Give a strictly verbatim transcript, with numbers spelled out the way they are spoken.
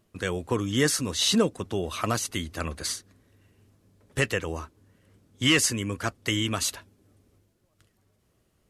で起こるイエスの死のことを話していたのです。ペテロはイエスに向かって言いました。